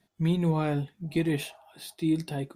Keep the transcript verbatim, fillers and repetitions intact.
Meanwhile, Girish, a steel tycoon.